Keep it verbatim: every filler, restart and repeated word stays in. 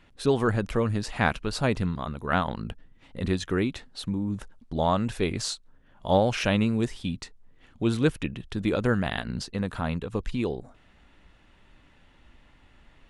Silver had thrown his hat beside him on the ground, and his great, smooth, blond face, all shining with heat, was lifted to the other man's in a kind of appeal.